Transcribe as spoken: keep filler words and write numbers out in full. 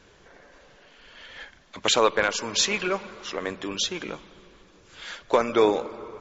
Ha pasado apenas un siglo, solamente un siglo, cuando